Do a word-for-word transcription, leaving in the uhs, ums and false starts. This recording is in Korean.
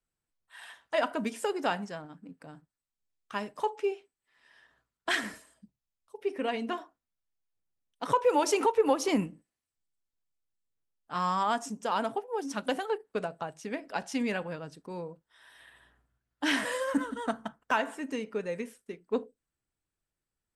아니, 아까 믹서기도 아니잖아. 그러니까. 가, 커피? 커피 그라인더? 아, 커피 머신, 커피 머신. 아, 진짜. 아, 나 커피 머신 잠깐 생각했거든, 아까 아침에? 아침이라고 해가지고. 갈 수도 있고, 내릴 수도 있고.